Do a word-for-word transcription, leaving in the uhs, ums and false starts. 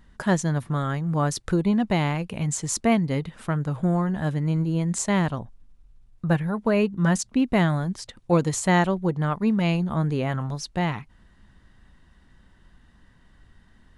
cousin of mine was put in a bag and suspended from the horn of an Indian saddle. But her weight must be balanced, or the saddle would not remain on the animal's back.